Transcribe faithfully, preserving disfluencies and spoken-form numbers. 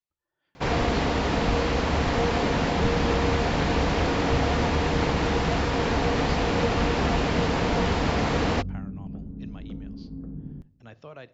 Paranormal in my emails, and I thought I'd